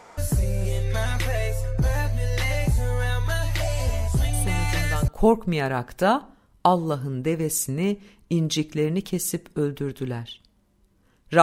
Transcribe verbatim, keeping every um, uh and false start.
Sonucundan korkmayarak da Allah'ın devesini, inciklerini kesip öldürdüler.